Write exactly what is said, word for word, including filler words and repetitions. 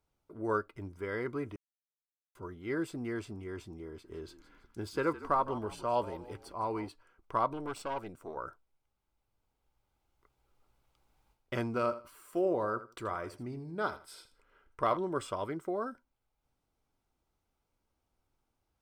work invariably do for years and years and years and years is instead of problem we're solving, it's always problem we're solving for. And the for drives me nuts. Problem we're solving for?